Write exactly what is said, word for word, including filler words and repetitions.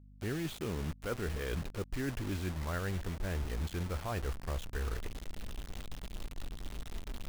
Very soon, Featherhead appeared to his admiring companions in the height of prosperity.